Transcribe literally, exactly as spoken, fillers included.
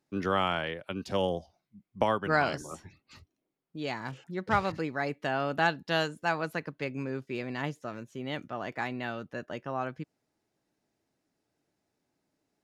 and dry until Barbenheimer. Gross. Yeah, you're probably right though. That does that was like a big movie. I mean, I still haven't seen it, but like I know that like a lot of people